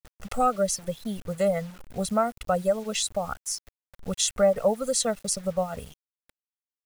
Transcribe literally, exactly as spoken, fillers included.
The progress of the heat within was marked by yellowish spots, which spread over the surface of the body.